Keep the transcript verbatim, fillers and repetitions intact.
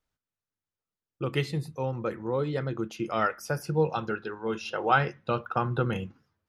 Locations owned by Roy Yamaguchi are accessible under the roy shawai dot com domain.